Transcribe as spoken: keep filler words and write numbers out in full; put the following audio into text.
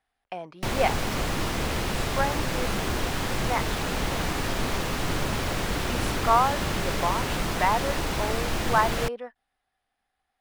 And yet, his friend is naturally. He's scarred, debauched, battered, old gladiator.